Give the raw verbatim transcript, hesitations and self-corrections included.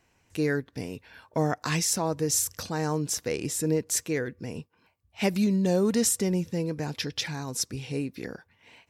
scared me, or I saw this clown's face and it scared me. Have you noticed anything about your child's behavior?